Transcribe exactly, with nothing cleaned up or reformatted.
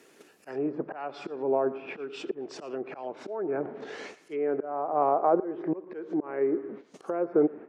And he's the pastor of a large church in Southern California. And uh, uh, others looked at my present